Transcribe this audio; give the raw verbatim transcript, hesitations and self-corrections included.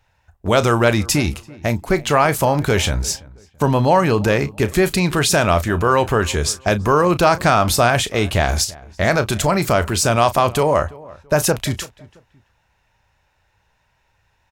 weather-ready teak, and quick-dry foam cushions. For Memorial Day, get fifteen percent off your Burrow purchase at burrow dot com slash acast and up to twenty-five percent off outdoor. That's up to